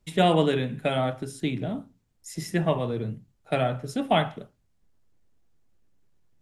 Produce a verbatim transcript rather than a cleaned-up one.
Sisli havaların karartısıyla sisli havaların karartısı farklı.